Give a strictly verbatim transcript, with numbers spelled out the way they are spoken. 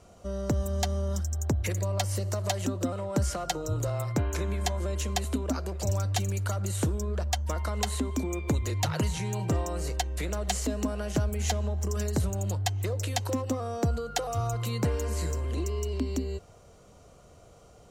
hum, Rebola, senta, vai jogando essa bunda. Creme envolvente misturado com a química absurda. Marca no seu corpo detalhes de um bronze. Final de semana já me chamam pro resumo. Eu que comando o toque desse rolê.